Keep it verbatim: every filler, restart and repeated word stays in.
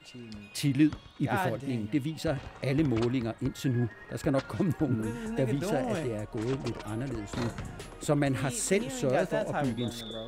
tillid i befolkningen. Det viser alle målinger indtil nu. Der skal nok komme nogen, der viser, at det er gået lidt anderledes nu. Så man har selv sørget for at bygge en